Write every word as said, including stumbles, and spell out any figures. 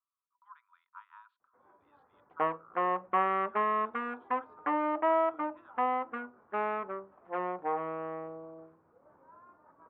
Accordingly, I ask, who is the interpreter?